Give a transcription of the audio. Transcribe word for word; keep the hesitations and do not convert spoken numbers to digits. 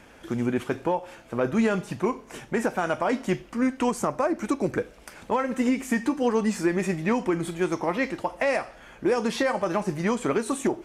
Au niveau des frais de port, ça va douiller un petit peu, mais ça fait un appareil qui est plutôt sympa et plutôt complet. Donc voilà mes petits geeks, c'est tout pour aujourd'hui. Si vous avez aimé cette vidéo, vous pouvez nous soutenir et nous encourager avec les trois R. Le R de share en partageant cette vidéo sur les réseaux sociaux.